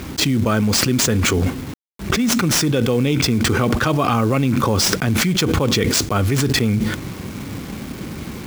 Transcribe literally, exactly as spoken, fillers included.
to you by Muslim Central. Please consider donating to help cover our running costs and future projects by visiting